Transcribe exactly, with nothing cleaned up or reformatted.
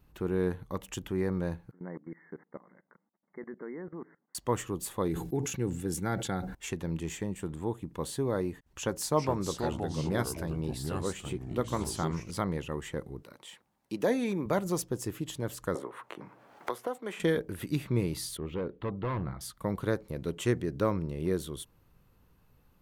który odczytujemy w najbliższy wtorek. Kiedy to Jezus spośród swoich uczniów wyznacza siedemdziesięciu dwóch i posyła ich przed sobą przed do każdego sobą miasta i miejscowości, miasta i dokąd sam zamierzał się udać. I daje im bardzo specyficzne wskazówki. Postawmy się w ich miejscu, że to do nas, konkretnie do Ciebie, do mnie, Jezus,